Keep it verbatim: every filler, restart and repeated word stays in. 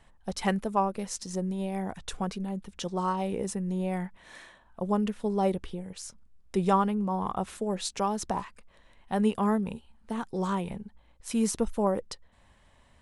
A tenth of August is in the air, a twenty-ninth of July is in the air. A wonderful light appears. The yawning maw of force draws back, and the army, that lion, sees before it